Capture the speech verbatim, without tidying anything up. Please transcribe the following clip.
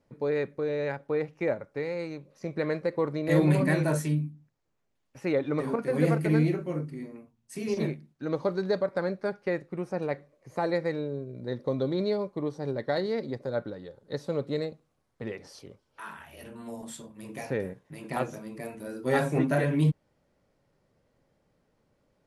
puede, puede- puedes quedarte y simplemente Uh, me coordinemos encanta, y sí. sí, lo Te, mejor te del voy a departamento, escribir porque... Sí, dime. sí, lo mejor del departamento es que cruzas la, sales del, del condominio, cruzas la calle y está la playa. Eso no tiene precio. Ah, hermoso, me Sí, encanta, me encanta, as- me encanta. Voy a así juntar el que mismo.